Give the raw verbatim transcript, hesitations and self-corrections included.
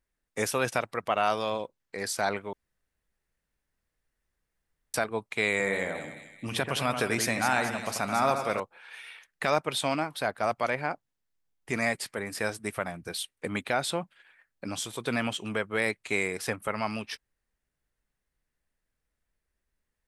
Eso de estar preparado es algo, es algo que muchas personas te dicen, ay, no pasa nada, pero cada persona, o sea, cada pareja tiene experiencias diferentes. En mi caso, nosotros tenemos un bebé que se enferma mucho